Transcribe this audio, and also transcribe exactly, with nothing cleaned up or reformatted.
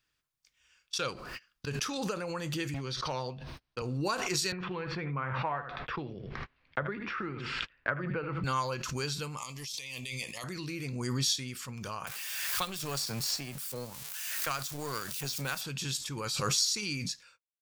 So the tool that I want to give you is called the What is Influencing My Heart tool. Every truth, every bit of knowledge, wisdom, understanding, and every leading we receive from God comes to us in seed form. God's word, his messages to us are seeds